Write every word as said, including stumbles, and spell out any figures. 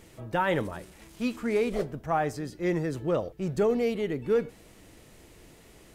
dynamite. He created the prizes in his will. He donated a good